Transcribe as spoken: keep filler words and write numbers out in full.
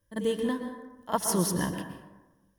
نہ دیکھنا افسوسناک ہے۔